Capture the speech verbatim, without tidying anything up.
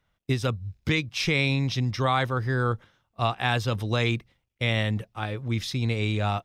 is a big change in driver here uh, as of late, and I we've seen a uh,